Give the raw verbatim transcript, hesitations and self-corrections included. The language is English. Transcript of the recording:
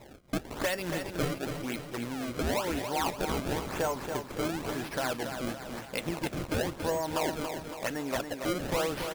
setting the stage, we, we always locked on themselves to food to his tribal chief, and he gets food for a moment, and then you got the ethos